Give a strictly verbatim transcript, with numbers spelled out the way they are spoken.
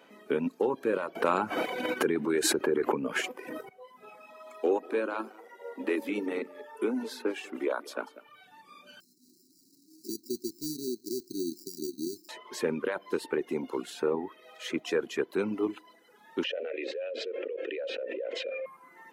În opera ta trebuie să te recunoști. Opera devine însăși viața. Se îndreaptă spre timpul său și, cercetându-l, își analizează propria sa viață.